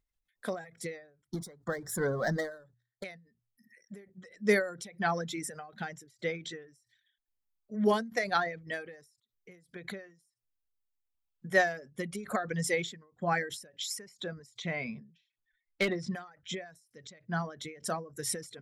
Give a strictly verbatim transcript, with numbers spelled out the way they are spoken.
Collective, you take Breakthrough, and there and there there are technologies in all kinds of stages. One thing I have noticed is because the the decarbonization requires such systems change. It is not just the technology, it's all of the systems